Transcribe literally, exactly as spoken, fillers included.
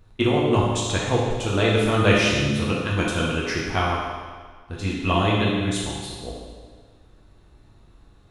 It ought not to help to lay the foundations of an amateur military power that is blind and irresponsible.